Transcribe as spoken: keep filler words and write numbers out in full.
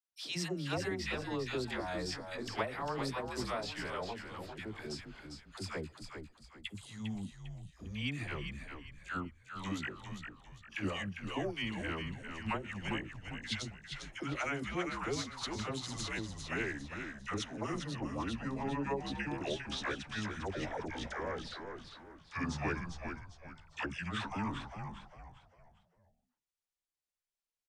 He's another example of those guys. Dwight Howard was like this last year, and I want you to forget this. It's like, it's like, if you need him, you're, you're losing. If you don't need him, you might be winning. It's just, and I feel like Chris sometimes does the same way. That's one of the things that worries me a little bit about this team, and also excites me is like, a lot of those guys. It's like, it's like, like even Schroeder.